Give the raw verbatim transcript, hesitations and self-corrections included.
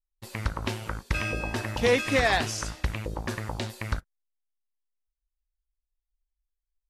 Capecast.